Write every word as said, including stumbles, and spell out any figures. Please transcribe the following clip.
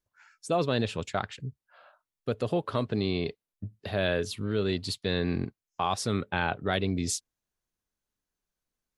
So that was my initial attraction. But the whole company has really just been awesome at writing these